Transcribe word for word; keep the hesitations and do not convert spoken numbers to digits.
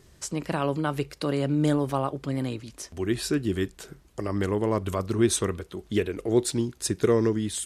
Vlastně královna Viktorie milovala úplně nejvíc. Budeš se divit, ona milovala dva druhy sorbetu. Jeden ovocný, citronový,